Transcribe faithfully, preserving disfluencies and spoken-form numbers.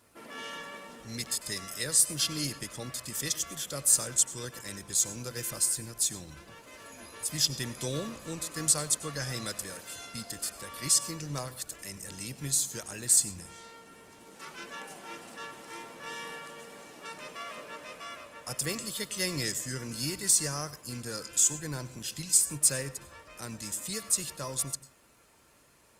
Mit dem ersten Schnee bekommt die Festspielstadt Salzburg eine besondere Faszination. Zwischen dem Dom und dem Salzburger Heimatwerk bietet der Christkindlmarkt ein Erlebnis für alle Sinne. Adventliche Klänge führen jedes Jahr in der sogenannten stillsten Zeit an die vierzigtausend